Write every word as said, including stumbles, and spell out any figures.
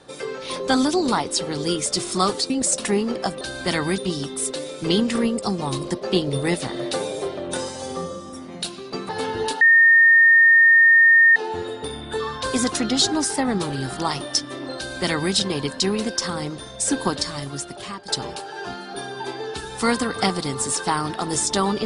The little lights are released to float a string of that are rich beads meandering along the Bing River. Is a traditional ceremony of light that originated during the time Sukhothai was the capital. Further evidence is found on the stone